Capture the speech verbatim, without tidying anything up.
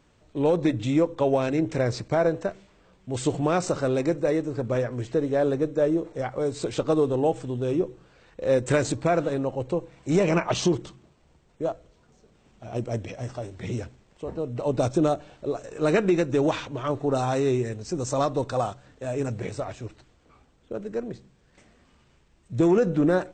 loo dejiyo qawaaniin transparent musuq maasuqa laga daayo dadka baayac mushtariga laga daayo shaqadooda loo fududeeyo transparent ay noqoto iyagana cashuurta ya ay ay bixiyaan oo daatina laga dhiga de wax maxaan ku raayay sida salaado kala inaad bixiso cashuurta soo garmis dawladuna